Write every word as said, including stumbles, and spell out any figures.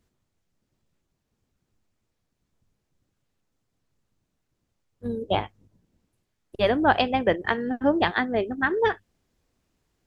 Ừ, dạ dạ đúng rồi, em đang định anh hướng dẫn anh về nước mắm đó.